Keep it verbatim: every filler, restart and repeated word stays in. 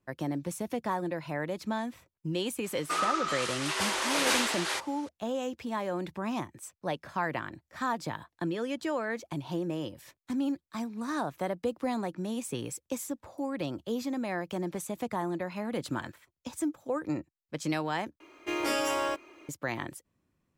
And in Pacific Islander Heritage Month, Macy's is celebrating and highlighting some cool A A P I-owned brands like Cardon, Kaja, Amelia George, and Hey Mave. I mean, I love that a big brand like Macy's is supporting Asian American and Pacific Islander Heritage Month. It's important. But you know what? These brands,